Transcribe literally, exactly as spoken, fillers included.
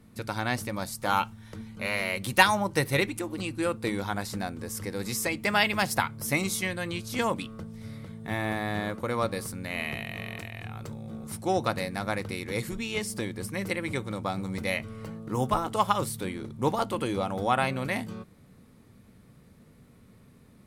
ちょっと話してました、えー、ギターを持ってテレビ局に行くよという話なんですけど、実際行ってまいりました。先週の日曜日、えー、これはですね、あの福岡で流れている エフビーエス というですねテレビ局の番組で、ロバートハウスというロバートというあのお笑いのね